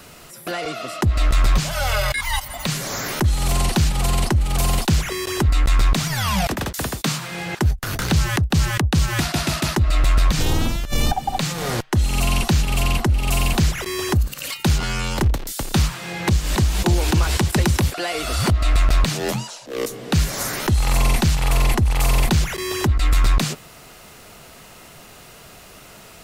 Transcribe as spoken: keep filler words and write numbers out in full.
Flavors.